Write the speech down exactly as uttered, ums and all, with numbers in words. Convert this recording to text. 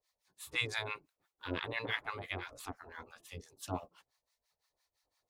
season, uh, and you're not going to make it out of the second round this season. So